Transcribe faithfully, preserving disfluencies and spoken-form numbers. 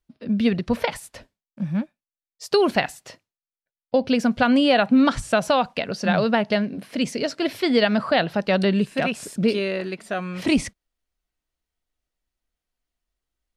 bjudit på fest. Mm. Stor fest. Och liksom planerat massa saker och sådär. Mm. Och verkligen frisk. Jag skulle fira mig själv för att jag hade lyckats. Frisk, bli liksom... Frisk.